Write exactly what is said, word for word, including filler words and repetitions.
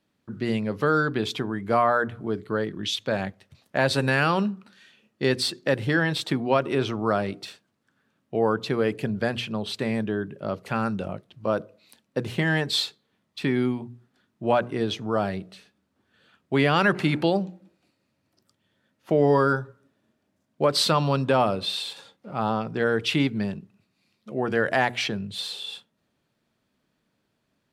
being a verb is to regard with great respect. As a noun, it's adherence to what is right or to a conventional standard of conduct, but adherence to what is right. We honor people for what someone does, uh, their achievement or their actions.